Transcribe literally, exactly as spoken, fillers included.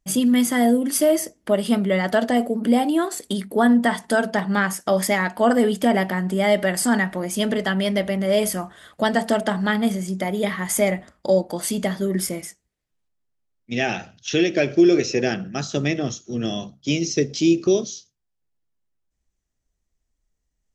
Decís mesa de dulces, por ejemplo, la torta de cumpleaños y cuántas tortas más, o sea, acorde, viste, a la cantidad de personas, porque siempre también depende de eso, cuántas tortas más necesitarías hacer o cositas dulces. Mirá, yo le calculo que serán más o menos unos quince chicos